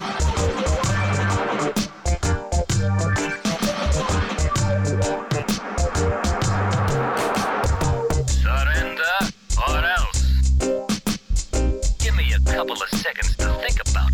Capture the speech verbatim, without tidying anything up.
Surrender or else. Give me a couple of seconds to think about it.